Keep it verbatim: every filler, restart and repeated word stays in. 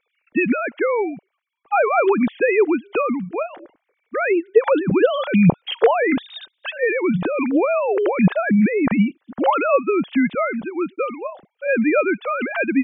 Did not go. I, I wouldn't say it was done well, right? It was done twice, and it was done well one time maybe. One of those two times it was done well, and the other time it had to be